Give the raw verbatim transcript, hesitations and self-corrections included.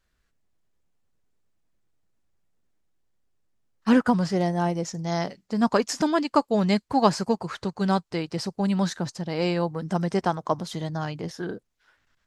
あるかもしれないですね。で、なんかいつの間にかこう根っこがすごく太くなっていて、そこにもしかしたら栄養分貯めてたのかもしれないです。